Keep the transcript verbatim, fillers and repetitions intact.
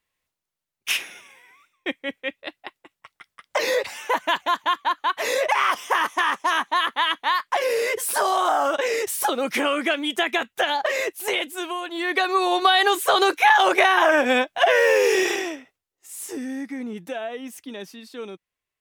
そう、その顔が見たかった。絶望に歪むお前のその顔が。すぐに大好きな師匠の